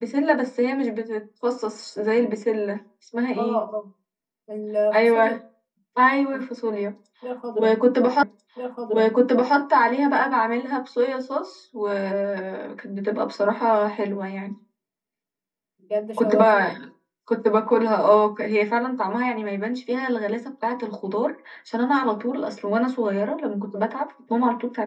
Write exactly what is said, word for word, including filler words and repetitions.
بسلة، بس هي مش بتتفصص زي البسلة، اسمها اه ايه؟ اه، الفاصوليا. ايوه، ايوه فاصوليا. فاصوليا خضراء. وكنت بحط فاصوليا خضراء. وكنت بحط عليها بقى، بعملها بصويا صوص، وكانت بتبقى بصراحة حلوة يعني. بجد كنت بقى شوقتيني. كنت باكلها. اه ك- هي فعلا طعمها يعني ما يبانش فيها الغلاسة بتاعة الخضار، عشان انا على طول اصل وانا صغيرة لما كنت بتعب كنت ماما على طول